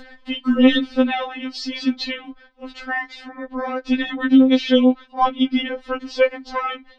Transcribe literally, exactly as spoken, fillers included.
the grand finale of season two of Tracks from Abroad. Today we're doing a show on India for the second time.